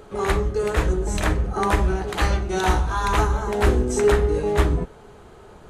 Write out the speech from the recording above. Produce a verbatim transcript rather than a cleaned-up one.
Longer than all my anger out today.